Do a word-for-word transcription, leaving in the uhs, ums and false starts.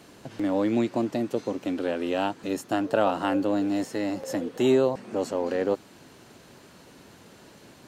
Me voy muy contento porque en realidad están trabajando en ese sentido los obreros.